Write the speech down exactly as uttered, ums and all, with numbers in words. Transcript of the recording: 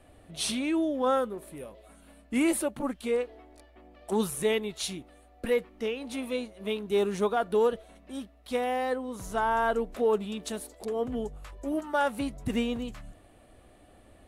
de um ano, fiel. Isso porque o Zenit pretende ve vender o jogador e quer usar o Corinthians como uma vitrine